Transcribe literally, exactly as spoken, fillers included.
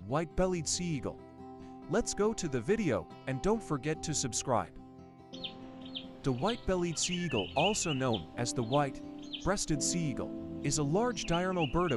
White-bellied sea eagle. Let's go to the video, and don't forget to subscribe. The white-bellied sea eagle, also known as the white-breasted sea eagle, is a large diurnal bird